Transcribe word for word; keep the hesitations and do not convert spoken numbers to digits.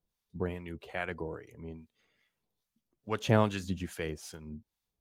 brand new category. I mean, what challenges did you face, and